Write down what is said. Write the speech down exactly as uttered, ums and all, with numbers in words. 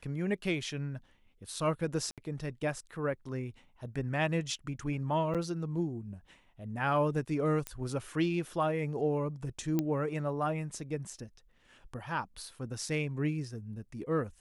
Communication, if Sarka the Second had guessed correctly, had been managed between Mars and the Moon, and now that the Earth was a free-flying orb, the two were in alliance against it, perhaps for the same reason that the Earth